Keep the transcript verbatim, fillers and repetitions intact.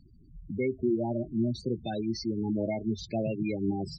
de cuidar nuestro país y enamorarnos cada día más